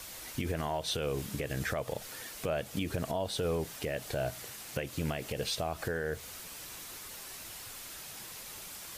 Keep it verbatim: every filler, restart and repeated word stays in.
you can also get in trouble. But you can also get, uh, like, you might get a stalker.